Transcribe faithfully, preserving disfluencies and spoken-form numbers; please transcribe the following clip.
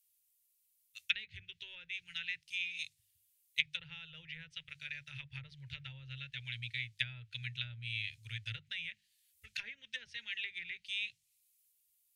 अनेक हिंदुत्ववादी म्हणालेत की एकतर हा लव जिहादचा प्रकार आहे, आता हा फारच मोठा दावा झाला, त्यामुळे मी काही त्या कमेंटला मी गृहीत धरत नाहीये. पण काही मुद्दे असे मांडले गेले की